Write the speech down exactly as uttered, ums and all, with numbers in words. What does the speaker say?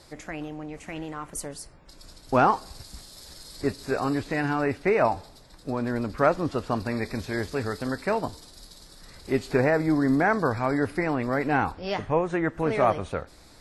Your training when you're training officers? Well, it's to understand how they feel when they're in the presence of something that can seriously hurt them or kill them. It's to have you remember how you're feeling right now. Yeah. Suppose that you're a police Clearly. officer